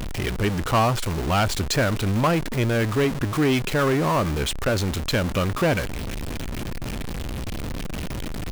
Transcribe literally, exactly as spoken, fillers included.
He had paid the cost of the last attempt and might, in a great degree, carry on this present attempt on credit.